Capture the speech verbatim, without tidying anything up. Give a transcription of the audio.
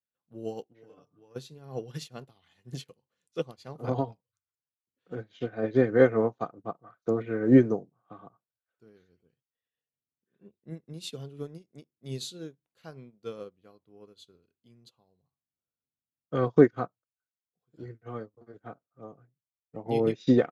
我我我信仰我喜欢打篮球，正好相反。哦，嗯，是，哎，这也没有什么反不反吧，都是运动嘛，哈哈。对对对，你你你喜欢足球，你你你是看的比较多的是英超吗？嗯，会看，会看。英超也会看，啊，然你你后西甲